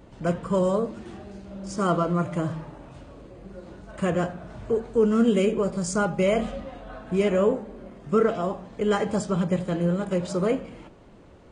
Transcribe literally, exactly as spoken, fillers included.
dhakool saabaan marka kada ununley wata saabeer yarow burco ilaa intaas ba hadeertan idinla qaybsaday